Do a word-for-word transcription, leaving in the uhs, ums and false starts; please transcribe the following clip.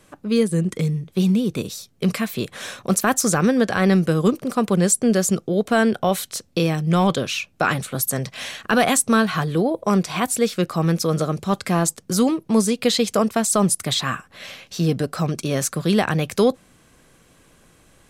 Wir sind in Venedig, im Café. Und zwar zusammen mit einem berühmten Komponisten, dessen Opern oft eher nordisch beeinflusst sind. Aber erstmal hallo und herzlich willkommen zu unserem Podcast Zoom, Musikgeschichte und was sonst geschah. Hier bekommt ihr skurrile Anekdoten